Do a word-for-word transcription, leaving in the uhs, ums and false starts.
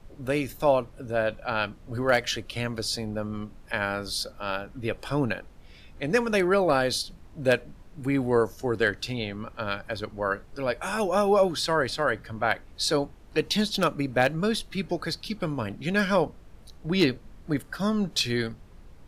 they thought that um, we were actually canvassing them as uh, the opponent. And then when they realized that we were for their team, uh, as it were, they're like, oh, oh, oh, sorry, sorry, come back. So it tends to not be bad. Most people, because keep in mind, you know how we, we've come to